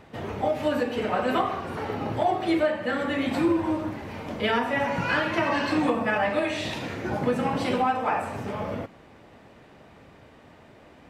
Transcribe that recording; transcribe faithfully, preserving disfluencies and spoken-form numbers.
On pose le pied droit devant, on pivote d'un demi-tour et on va faire un quart de tour vers la gauche en posant le pied droit à droite.